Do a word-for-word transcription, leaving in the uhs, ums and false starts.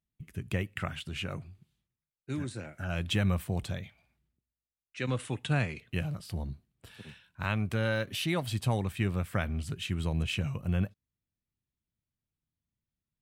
that gate crashed the show. Who was that? Uh, Gemma Forte. Gemma Forte? Yeah, that's the one. And uh, she obviously told a few of her friends that she was on the show, and then